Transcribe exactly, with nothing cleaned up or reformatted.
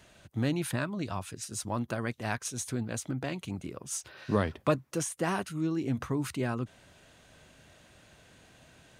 Many family offices want direct access to investment banking deals. Right. But does that really improve the allocation?